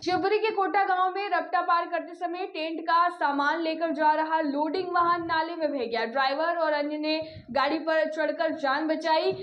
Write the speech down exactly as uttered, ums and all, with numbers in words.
शिवपुरी के कोटा गांव में रपटा पार करते समय टेंट का सामान लेकर जा रहा लोडिंग वाहन नाले में बह गया। ड्राइवर और अन्य ने गाड़ी पर चढ़कर जान बचाई।